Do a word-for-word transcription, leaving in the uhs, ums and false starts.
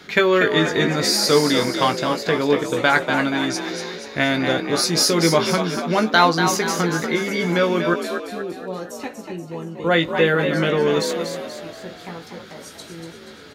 Killer is in the sodium content. Let's take a look at the back one of these, and uh, you'll see sodium one thousand six hundred eighty milligrams right there in the middle of this.